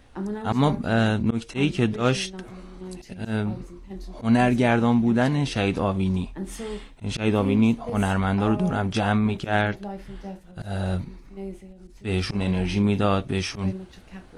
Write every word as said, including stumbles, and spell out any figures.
اما نکته‌ای که داشت هنرگردان بودن شهید آوینی. شهید آوینی هنرمندا رو دورم جمع میکرد، بهشون انرژی میداد، بهشون